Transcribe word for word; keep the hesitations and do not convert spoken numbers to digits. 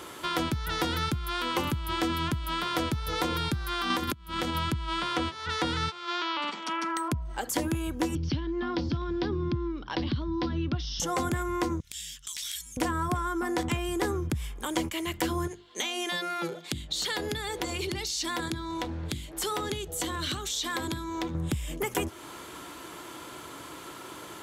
أتريبي تهنى وزونم أبي هالله يبشونم دعوة من أينم نونك أنا كون نينم شانا دي لشانم توني تهاو شانم نكت